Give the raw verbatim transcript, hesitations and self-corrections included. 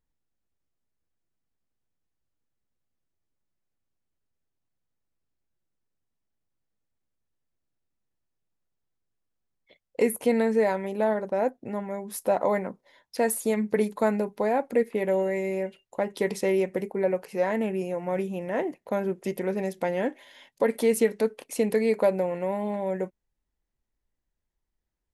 Es que no sé, a mí la verdad no me gusta, o bueno, o sea, siempre y cuando pueda prefiero ver cualquier serie, película, lo que sea en el idioma original, con subtítulos en español, porque es cierto, que- siento que cuando uno lo